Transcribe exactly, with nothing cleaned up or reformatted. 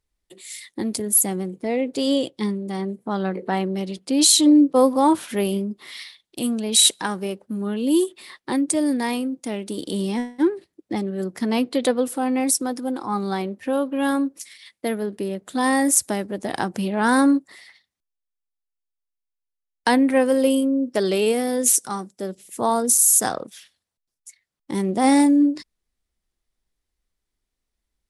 until seven thirty, and then followed by meditation, book offering, English Awake Murli until nine thirty a m Then we'll connect to Double Foreigners Madhuban online program. There will be a class by Brother Abhiram, Unraveling the Layers of the False Self. And then